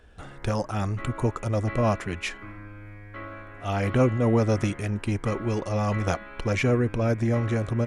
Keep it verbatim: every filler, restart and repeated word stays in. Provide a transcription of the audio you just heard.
Tell Anne to cook another partridge." "I don't know whether the innkeeper will allow me that pleasure," replied the young gentleman.